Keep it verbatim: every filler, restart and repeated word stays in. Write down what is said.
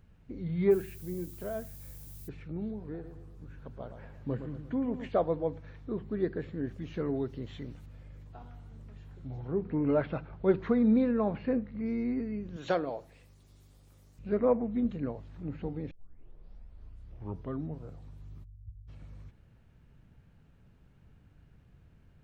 E eles que vinham de trás, esses não morreram, os rapazes. Mas tudo o que estava de volta, eu queria que as senhoras vissem o aqui em cima. Morreu tudo, lá está. Olha, foi em mil novecentos e dezanove. dezanove ou vinte e nove, não sou bem. O rapaz morreu.